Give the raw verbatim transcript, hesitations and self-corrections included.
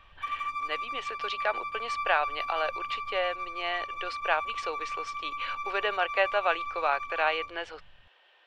Nevím, jestli to říkám úplně správně, ale určitě mě do správných souvislostí uvede Markéta Valíková, která je dnes